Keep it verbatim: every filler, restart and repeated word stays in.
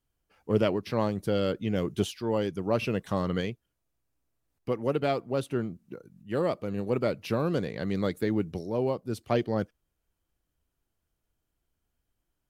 or that were trying to, you know, destroy the Russian economy. But what about Western Europe? I mean, what about Germany? I mean, like, they would blow up this pipeline.